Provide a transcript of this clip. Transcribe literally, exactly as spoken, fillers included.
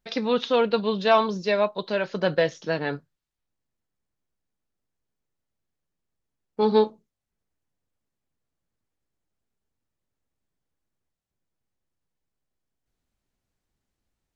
Belki bu soruda bulacağımız cevap o tarafı da besler hem. Hı hı.